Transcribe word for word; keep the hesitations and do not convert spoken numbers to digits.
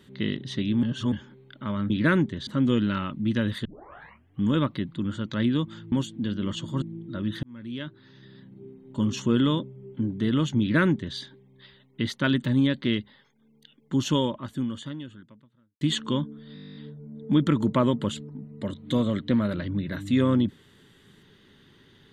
que seguimos avanzando, migrantes, estando en la vida de Jesús nueva que tú nos has traído, vemos desde los ojos de la Virgen María consuelo de los migrantes. Esta letanía que puso hace unos años el Papa Francisco, muy preocupado pues por todo el tema de la inmigración y